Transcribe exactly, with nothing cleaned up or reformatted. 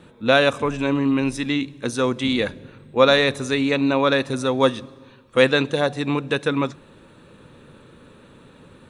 لا يخرجن من منزل الزوجية ولا يتزين ولا يتزوجن، فإذا انتهت المدة المذكورة